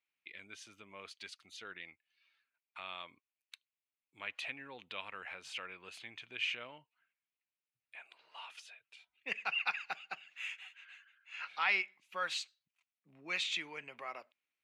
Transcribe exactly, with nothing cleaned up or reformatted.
and this is the most disconcerting. Um, my ten-year-old daughter has started listening to this show and loves it. I first wished you wouldn't have brought up